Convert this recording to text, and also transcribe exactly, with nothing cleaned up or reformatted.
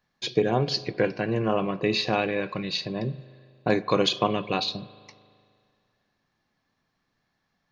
aspirants i pertanyen a la mateixa àrea de coneixement a què correspon la plaça.